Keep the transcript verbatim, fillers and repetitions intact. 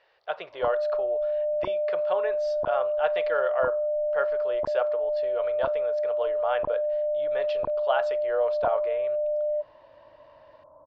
I think the art's cool. The components, um, I think, are, are perfectly acceptable, too. I mean, nothing that's going to blow your mind, but you mentioned classic Euro-style game.